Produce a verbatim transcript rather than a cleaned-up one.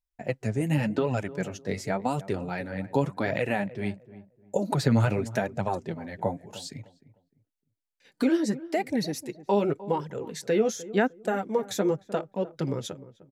että Venäjän dollariperusteisia valtionlainojen korkoja erääntyi, onko se mahdollista, että valtio menee konkurssiin? Kyllähän se teknisesti on mahdollista, jos jättää maksamatta ottamansa